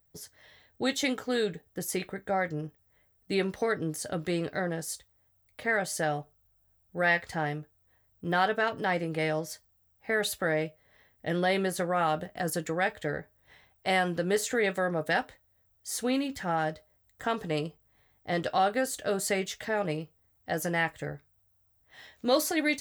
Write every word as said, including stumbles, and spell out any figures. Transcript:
which include The Secret Garden, The Importance of Being Earnest, Carousel, Ragtime, Not About Nightingales, Hairspray, and Les Miserables as a director, and The Mystery of Irma Vep, Sweeney Todd, Company, and August Osage County as an actor. Mostly retired